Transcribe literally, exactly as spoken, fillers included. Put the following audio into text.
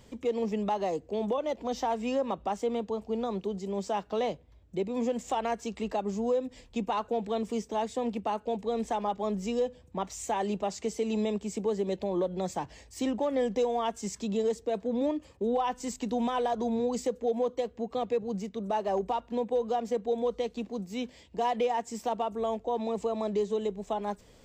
Et puis nous vinn bagay kon bonnet moi chavire m'a passer mes point nan tout dit non ça clair. Depuis me jeune fanatique li k'ap jouer qui pas comprendre frustration qui pas comprendre ça m'a prendre dire m'a sali parce que c'est lui même qui supposé mettre l'ordre dans ça. S'il connaît le un artiste qui gagne respect pour monde ou artiste qui tout malade ou mourir c'est promoteur pour camper pour dire tout bagay ou pas non programme c'est promoteur qui pour dire garder artiste là pas encore moi vraiment désolé pour fanatique.